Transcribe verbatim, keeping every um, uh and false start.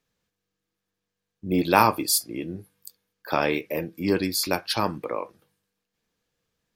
Ni lavis nin kaj eniris la ĉambron.